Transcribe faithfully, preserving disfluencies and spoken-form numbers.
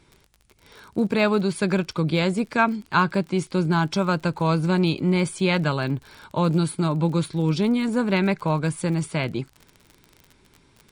U prevodu sa grčkog jezika akatist označava takozvani nesjedalen, odnosno bogosluženje za vreme koga se ne sedi.